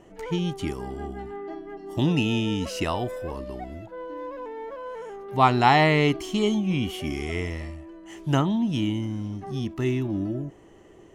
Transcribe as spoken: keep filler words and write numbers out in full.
醅酒，红泥小火炉。晚来天欲雪，能饮一杯无？